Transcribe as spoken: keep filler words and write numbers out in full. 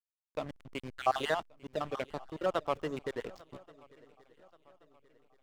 in Italia, evitando la cattura da parte dei tedeschi.